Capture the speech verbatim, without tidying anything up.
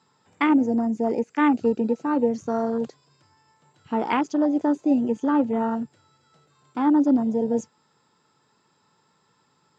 Amazon Ansel is currently twenty-five years old. Her astrological sign is Libra. Amazon Ansel was